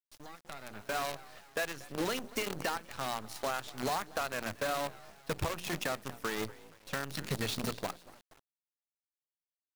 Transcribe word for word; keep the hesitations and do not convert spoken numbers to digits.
Locked On N F L. That is linkedin.com slash locked on NFL to post your job for free. Terms and conditions apply.